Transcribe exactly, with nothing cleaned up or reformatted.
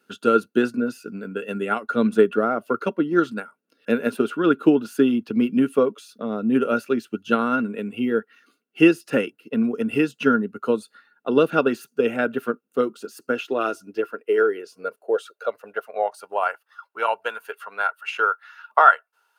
does business and, and, the, and the outcomes they drive for a couple of years now. And, and so it's really cool to see, to meet new folks, uh, new to us, at least with John, and, and hear his take and, and his journey, because I love how they they have different folks that specialize in different areas and, of course, come from different walks of life. We all benefit from that for sure. All right.